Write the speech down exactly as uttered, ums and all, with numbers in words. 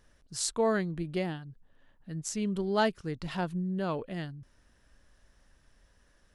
The scoring began, and seemed likely to have no end.